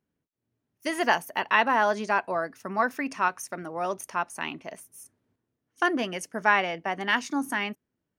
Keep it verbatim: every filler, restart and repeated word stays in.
Visit us at i biology dot org for more free talks from the world's top scientists. Funding is provided by the National Science